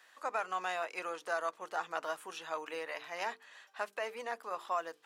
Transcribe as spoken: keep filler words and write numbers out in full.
که برنامه ایروش در راپورت احمد غفور جهولیر هیا هف بیوینک و خالد